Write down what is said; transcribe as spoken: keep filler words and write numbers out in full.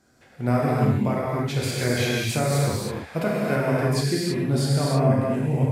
v Národním parku České Švýcarsko. A tak tematicky tu dneska máme knihu